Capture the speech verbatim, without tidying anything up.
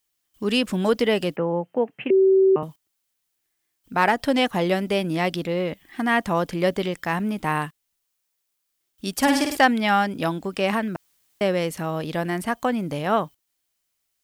우리 부모들에게도 꼭 필요해요. 마라톤에 관련된 이야기를 하나 더 들려드릴까 합니다. 이천십삼 년 영국의 한 마라톤 대회에서 일어난 사건인데요.